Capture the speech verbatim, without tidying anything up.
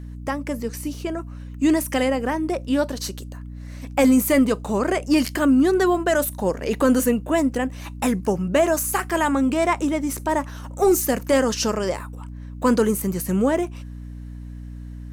tanques de oxígeno y una escalera grande y otra chiquita. El incendio corre y el camión de bomberos corre, y cuando se encuentran, el bombero saca la manguera y le dispara un certero chorro de agua. Cuando el incendio se muere,